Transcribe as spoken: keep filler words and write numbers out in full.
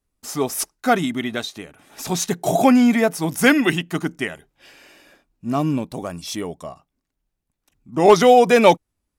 スをすっかりいぶり出してやる。そしてここにいるやつを全部ひっくくってやる。何のトガにしようか。路上での